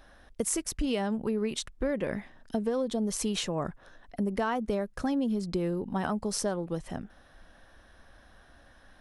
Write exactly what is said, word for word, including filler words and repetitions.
At six p m we reached Burdur, a village on the seashore, and the guide there claiming his due, my uncle settled with him.